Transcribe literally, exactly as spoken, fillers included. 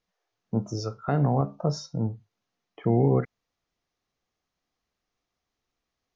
N tzeqqa n waṭas n twuri.